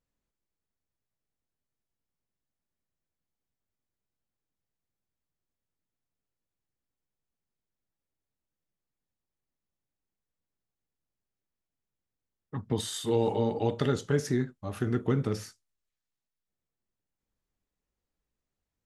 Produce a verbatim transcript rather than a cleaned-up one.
Pues o- o- otra especie, a fin de cuentas.